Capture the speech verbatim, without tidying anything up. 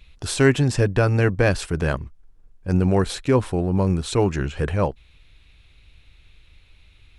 The surgeons had done their best for them, and the more skillful among the soldiers had helped.